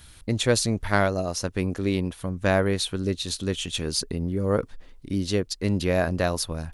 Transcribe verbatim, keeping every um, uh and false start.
Interesting parallels have been gleaned from various religious literatures in Europe, Egypt, India, and elsewhere.